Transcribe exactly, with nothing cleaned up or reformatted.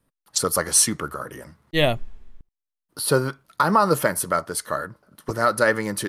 So it's like a super guardian. Yeah. So th- I'm on the fence about this card without diving into